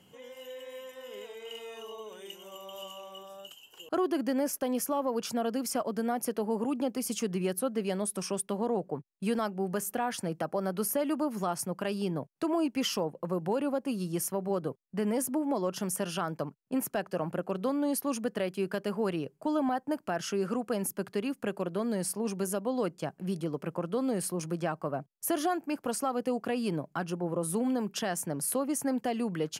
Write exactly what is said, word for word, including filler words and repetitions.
Рудик Денис Станіславович народився одинадцятого грудня тисяча дев'ятсот дев'яносто шостого року. Юнак був безстрашний та понад усе любив власну країну. Тому і пішов виборювати її свободу. Денис був молодшим сержантом, інспектором прикордонної служби третьої категорії, кулеметник першої групи інспекторів прикордонної служби Заболоття, відділу прикордонної служби Дякове. Сержант міг прославити Україну, адже був розумним, чесним, совісним та люблячим.